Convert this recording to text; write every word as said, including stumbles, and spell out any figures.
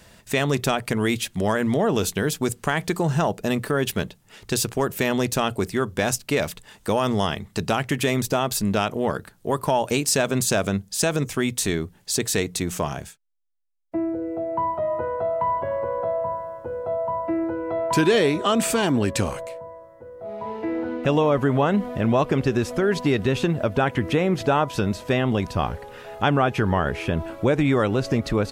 Family Talk can reach more and more listeners with practical help and encouragement. To support Family Talk with your best gift, go online to d r james dobson dot org or call eight seven seven, seven three two, six eight two five. Today on Family Talk. Hello, everyone, and welcome to this Thursday edition of Doctor James Dobson's Family Talk. I'm Roger Marsh, and whether you are listening to us